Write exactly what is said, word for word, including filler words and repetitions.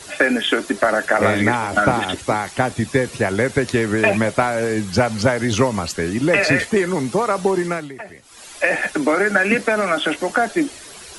φαίνεσαι ότι παρακαλάς. Ε, να, αυτά, αυτά, κάτι τέτοια λέτε και ε, μετά τζαμζαριζόμαστε. Οι λέξεις ε, φτύνουν, τώρα μπορεί να λείπει. Ε, ε, μπορεί να λείπει, αλλά να σας πω κάτι.